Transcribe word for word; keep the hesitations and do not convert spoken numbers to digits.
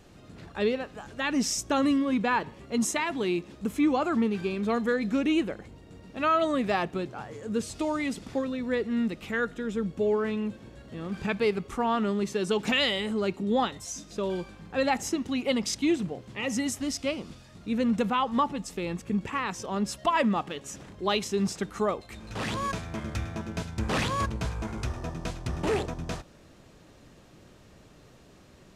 I mean, that is stunningly bad. And sadly, the few other minigames aren't very good either. And not only that, but uh, the story is poorly written, the characters are boring. You know, Pepe the Prawn only says, okay, like once. So, I mean, that's simply inexcusable, as is this game. Even devout Muppets fans can pass on Spy Muppets, licensed to croak.